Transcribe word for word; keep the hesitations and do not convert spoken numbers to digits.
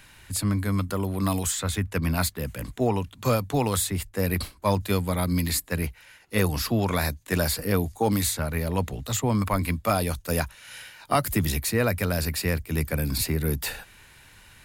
seitsemänkymmentäluvun alussa sitten S D P:n puolue- puoluesihteeri, valtiovarainministeri, E U:n suurlähettiläs, E U-komissaari ja lopulta Suomen Pankin pääjohtaja. Aktiiviseksi eläkeläiseksi Erkki Liikanen siirryit